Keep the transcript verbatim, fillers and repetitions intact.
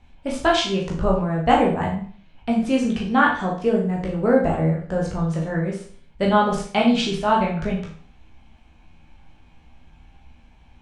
especially if the poem were a better one, and Susan could not help feeling that they were better, those poems of hers, than almost any she saw there in print.